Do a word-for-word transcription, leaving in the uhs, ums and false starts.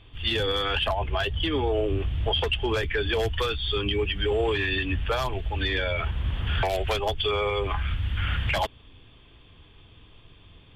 Si euh, à Charente-Maritime, on, on se retrouve avec zéro poste au niveau du bureau et nulle part, donc on est, euh, on représente euh, quarante